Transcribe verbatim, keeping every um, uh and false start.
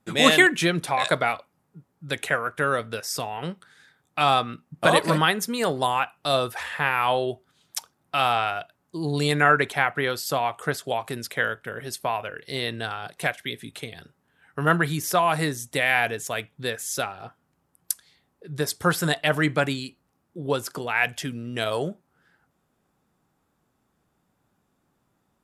Man, we'll hear Jim talk uh, about the character of the song, um, but okay. it reminds me a lot of how uh, Leonardo DiCaprio saw Chris Walken's character, his father, in uh, Catch Me If You Can. Remember, he saw his dad as like this uh, this person that everybody was glad to know.